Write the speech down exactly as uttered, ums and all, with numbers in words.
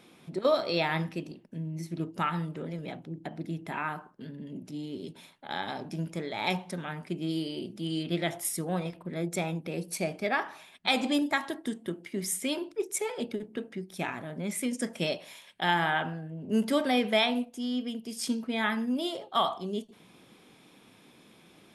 e anche di- mh, sviluppando le mie abu- abilità mh, di, eh, di intelletto, ma anche di, di relazione con la gente, eccetera, è diventato tutto più semplice e tutto più chiaro, nel senso che ehm, intorno ai venti venticinque anni ho iniziato